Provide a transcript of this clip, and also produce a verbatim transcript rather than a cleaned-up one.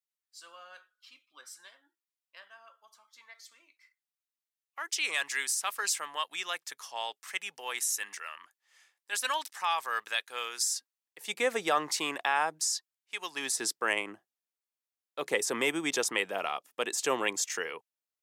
So, uh, keep listening, and, uh, we'll talk to you next week. Archie Andrews suffers from what we like to call pretty boy syndrome. There's an old proverb that goes, if you give a young teen abs, he will lose his brain. Okay, so maybe we just made that up, but it still rings true.